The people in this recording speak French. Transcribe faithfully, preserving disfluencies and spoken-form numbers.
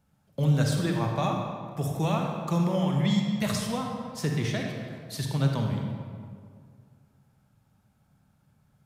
On ne la soulèvera pas. Pourquoi? Comment lui perçoit cet échec? C'est ce qu'on attend de lui.